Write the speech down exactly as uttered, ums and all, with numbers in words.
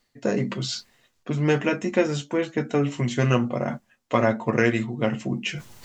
y pues, pues me platicas después qué tal funcionan para, para correr y jugar fucho.